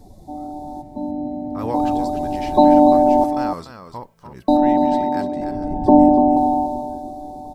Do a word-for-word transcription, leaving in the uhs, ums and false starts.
I watched as the magician made a bunch of flowers pop from his previously empty hand.